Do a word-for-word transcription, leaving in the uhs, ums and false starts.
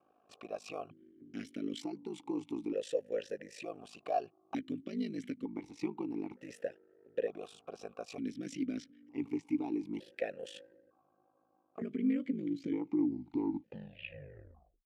inspiración. Hasta los altos costos de los softwares de edición musical acompañan esta conversación con el artista, previo a sus presentaciones masivas en festivales mexicanos. Lo primero que me gustaría preguntarte